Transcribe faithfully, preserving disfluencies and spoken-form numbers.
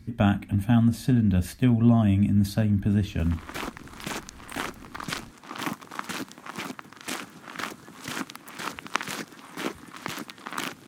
back and found the cylinder still lying in the same position.